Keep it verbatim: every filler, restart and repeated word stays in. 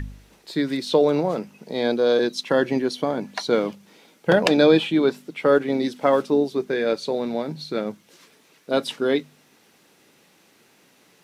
to the Soul-in-One, and uh, it's charging just fine. So apparently no issue with the charging these power tools with a uh, Soul-in-One, so that's great.